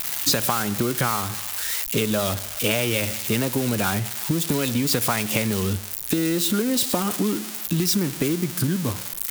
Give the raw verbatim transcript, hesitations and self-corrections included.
livserfaring, du ikke har. Eller, ja ja, den er god med dig. Husk nu, at livserfaring kan noget. Det slynges bare ud, ligesom en baby gylper.